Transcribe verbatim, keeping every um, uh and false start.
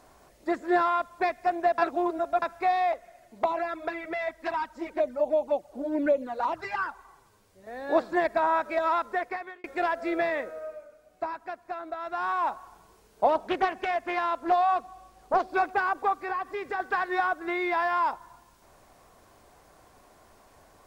जिसने आपके कंधे पर खून रख के बारह मई में कराची के लोगों को खून में नला दिया। उसने कहा कि आप देखें मेरी कराची में ताकत का अंदाजा, और किधर के थे आप लोग उस वक्त? आपको कराची चलता याद नहीं आया।